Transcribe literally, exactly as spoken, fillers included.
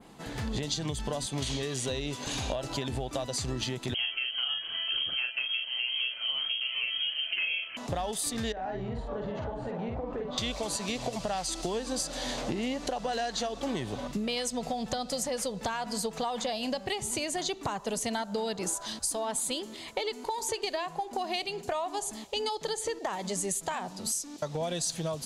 A gente nos próximos meses aí, a hora que ele voltar da cirurgia, que ele... para auxiliar isso, para a gente conseguir competir, conseguir comprar as coisas e trabalhar de alto nível. Mesmo com tantos resultados, o Cláudio ainda precisa de patrocinadores. Só assim ele conseguirá concorrer em provas em outras cidades e estados. Agora, esse final de